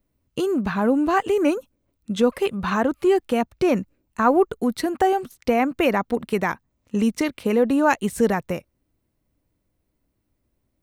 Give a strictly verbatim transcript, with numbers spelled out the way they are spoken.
ᱤᱧ ᱵᱷᱟᱹᱲᱩᱢᱵᱷᱟᱜ ᱞᱤᱱᱟᱹᱧ ᱡᱚᱠᱷᱮᱡ ᱵᱷᱟᱨᱚᱛᱤᱭᱟᱹ ᱠᱮᱯᱴᱮᱱ ᱟᱣᱩᱴ ᱩᱪᱷᱟᱹᱱ ᱛᱟᱭᱚᱢ ᱥᱴᱟᱢᱯ ᱮ ᱨᱟᱹᱯᱩᱫ ᱠᱮᱫᱟ, ᱞᱤᱪᱟᱹᱲ ᱠᱷᱮᱞᱳᱰᱤᱭᱟᱹᱣᱟᱜ ᱤᱥᱟᱹᱨᱟᱛᱮ ᱾